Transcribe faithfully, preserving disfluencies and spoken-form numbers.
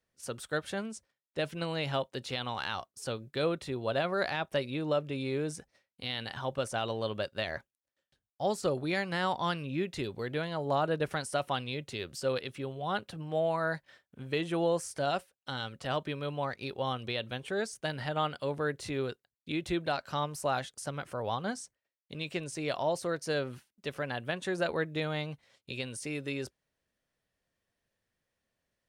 subscriptions definitely help the channel out. So go to whatever app that you love to use and help us out a little bit there. Also, we are now on YouTube. We're doing a lot of different stuff on YouTube. So if you want more visual stuff um, to help you move more, eat well, and be adventurous, then head on over to youtube.com slash Summit for Wellness. And you can see all sorts of different adventures that we're doing. You can see these